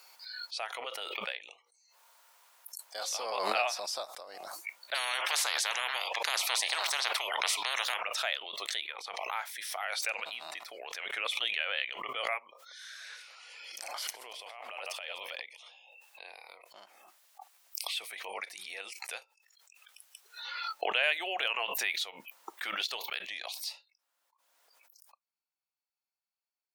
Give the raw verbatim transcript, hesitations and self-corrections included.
Så han kom inte ut på bilen. Jag så vem ja. som satt där inne. Ja, precis. När han var på plats först gick han ställa sig i tornet så började det ramla träd runt omkring honom. Så han bara, nej fy fan, jag ställer mig inte i tornet. Jag vill kunna springa iväg om det börjar ramla. Och då så ramlade träd över vägen. Så fick jag vara lite hjälte. Och där gjorde jag någonting som kunde stått mig dyrt.